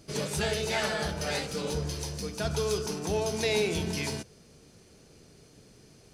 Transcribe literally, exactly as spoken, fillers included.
Coitado do homem que